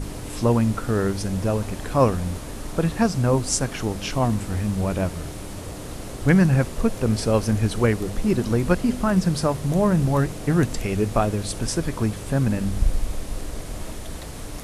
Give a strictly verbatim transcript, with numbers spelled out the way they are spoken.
flowing curves and delicate coloring, but it has no sexual charm for him whatever. Women have put themselves in his way repeatedly, but he finds himself more and more irritated by their specifically feminine